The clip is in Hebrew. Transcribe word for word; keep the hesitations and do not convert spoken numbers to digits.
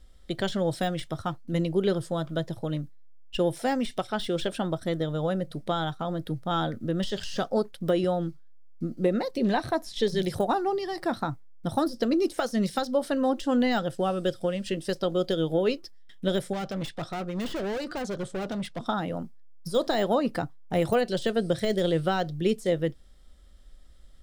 בדיקה של רופא המשפחה, בניגוד לרפואת בית החולים. שרופא המשפחה שיושב שם בחדר ורואה מטופל אחר מטופל במשך שעות ביום, באמת עם לחץ שזה לכאורה לא נראה ככה. נכון? זה תמיד נתפס, זה נתפס באופן מאוד שונה, הרפואה בבית חולים שנתפסת הרבה יותר הירואית לרפואת המשפחה, ואם יש הירואיקה זה רפואת המשפחה היום. זאת ההירואיקה, היכולת לשבת בחדר לבד, בלי צוות.